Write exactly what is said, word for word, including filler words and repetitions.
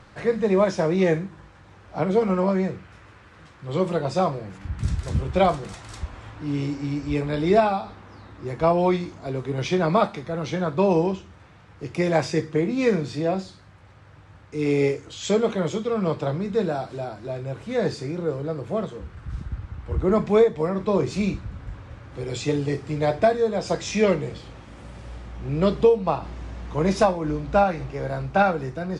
a la gente le vaya bien, a nosotros no nos va bien. Nosotros fracasamos, nos frustramos. Y, y, y en realidad, y acá voy a lo que nos llena más, que acá nos llena a todos, es que las experiencias eh, son los que a nosotros nos transmiten la, la, la energía de seguir redoblando esfuerzos. Porque uno puede poner todo de sí, pero si el destinatario de las acciones no toma con esa voluntad inquebrantable, tan